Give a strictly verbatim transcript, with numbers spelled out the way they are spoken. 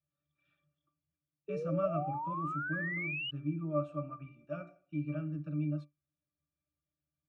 Es amada por todo su pueblo debido a su amabilidad y gran determinación.